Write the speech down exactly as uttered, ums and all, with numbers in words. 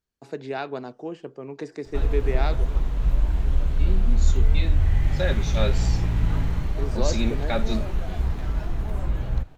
garrafa de água na coxa pra eu nunca esquecer de beber água. Que isso? Que... Sério, Chaz? O significado... Né?